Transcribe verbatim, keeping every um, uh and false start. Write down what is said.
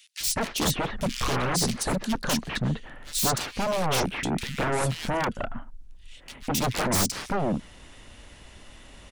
That's just what it requires in sense of accomplishment will stimulate you to go on further. It will go on full.